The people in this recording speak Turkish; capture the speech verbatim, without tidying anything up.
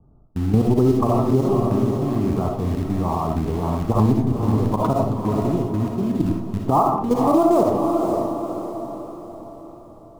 Ne olayı falan diyor ama zaten gidiyor halinde yani yanlış bir konuda bakar mümkün değil. Daha bir anladı.